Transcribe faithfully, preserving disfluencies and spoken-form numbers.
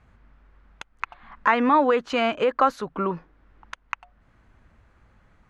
Ai mawece eka suklu.